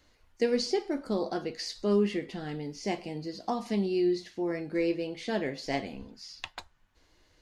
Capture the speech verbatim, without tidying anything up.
The reciprocal of exposure time in seconds is often used for engraving shutter settings.